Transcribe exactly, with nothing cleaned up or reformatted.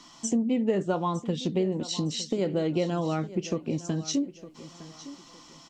Bir dezavantajı benim için işte ya da genel olarak birçok insan için